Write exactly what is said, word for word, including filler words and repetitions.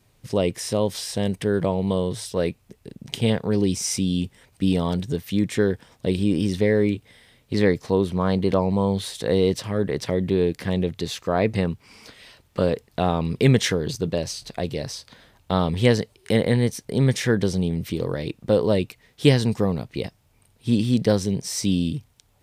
like self-centered almost, like can't really see beyond the future. Like he, he's very he's very closed-minded almost. It's hard it's hard to kind of describe him, but um, immature is the best, I guess. Um, he hasn't, and, and it's immature doesn't even feel right, but like he hasn't grown up yet. He he doesn't see